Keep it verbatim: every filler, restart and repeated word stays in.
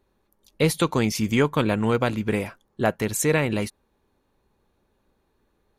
Esto coincidió con la nueva librea, la tercera en la historia.